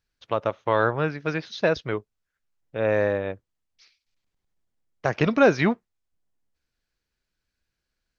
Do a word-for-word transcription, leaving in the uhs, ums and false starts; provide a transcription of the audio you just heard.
as plataformas e fazer sucesso, meu. É, tá aqui no Brasil.